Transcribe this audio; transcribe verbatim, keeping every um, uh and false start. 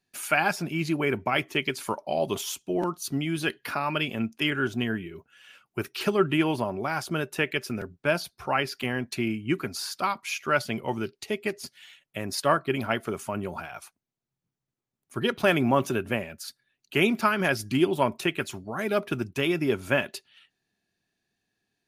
fast and easy way to buy tickets for all the sports, music, comedy, and theaters near you. With killer deals on last-minute tickets and their best price guarantee, you can stop stressing over the tickets and start getting hyped for the fun you'll have. Forget planning months in advance. Game Time has deals on tickets right up to the day of the event.